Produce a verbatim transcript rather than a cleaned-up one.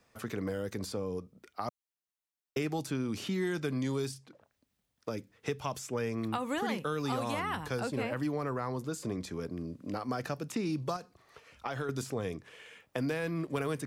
African American, so I'm able to hear the newest like hip hop slang oh, really? pretty early oh, on because yeah. okay. you know everyone around was listening to it, and not my cup of tea, but I heard the slang. And then when I went to